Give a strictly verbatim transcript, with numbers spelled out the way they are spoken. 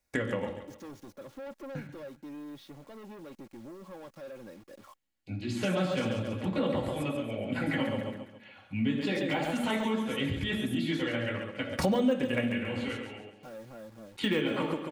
てかそうそう、だからフォートナイトはいけるし、他のゲームはいけるけど、モンハンは耐えられないみたいな。実際マジで僕のパソコンだともうなんかもうめっちゃ画質最高ですと エフピーエスにじゅう とかなんか止まんないといけないんだよね、面白い。はいはいはい。綺麗な